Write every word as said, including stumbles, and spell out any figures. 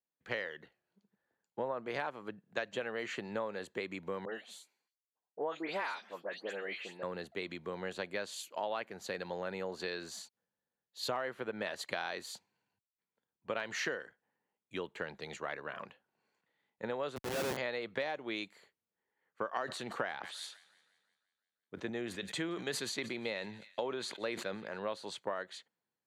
prepared. Well, on behalf of that generation known as baby boomers, well, on behalf of that generation known as baby boomers, I guess all I can say to millennials is, sorry for the mess, guys, but I'm sure you'll turn things right around. And it was, on the other hand, a bad week for arts and crafts, with the news that two Mississippi men, Otis Latham and Russell Sparks,